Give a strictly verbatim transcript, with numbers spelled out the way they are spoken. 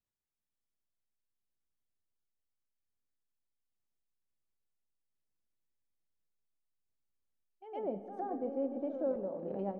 Evet, sadece bir de şöyle oluyor. Yani